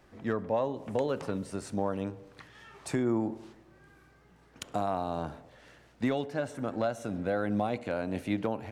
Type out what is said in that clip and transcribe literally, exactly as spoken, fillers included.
your bull- bulletins this morning to uh, the Old Testament lesson there in Micah. And if you don't